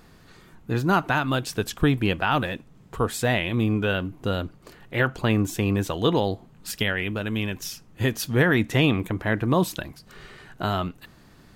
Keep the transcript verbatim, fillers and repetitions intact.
there's not that much that's creepy about it, per se. I mean, the the airplane scene is a little scary, but I mean, it's it's very tame compared to most things. Um,